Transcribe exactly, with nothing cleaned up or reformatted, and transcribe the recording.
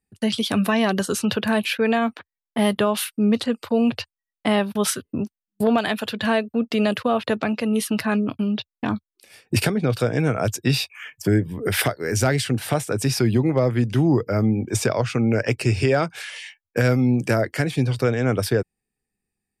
tatsächlich am Weiher. Das ist ein total schöner äh, Dorfmittelpunkt, äh, wo man einfach total gut die Natur auf der Bank genießen kann und ja. Ich kann mich noch daran erinnern, als ich, so, sage ich schon fast, als ich so jung war wie du, ähm, ist ja auch schon eine Ecke her, ähm, da kann ich mich noch daran erinnern, dass wir